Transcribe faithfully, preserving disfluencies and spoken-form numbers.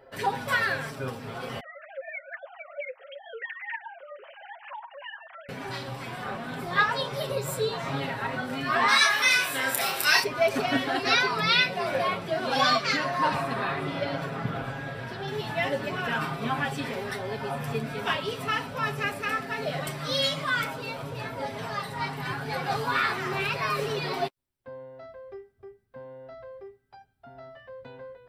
头发。我要进电视。好，姐姐先。我要先。陈明品，不要洗好。你要画气球的时候，我的鼻子尖尖。把一叉画叉叉，快点。一画圈圈，画叉叉，这个画蛮难的。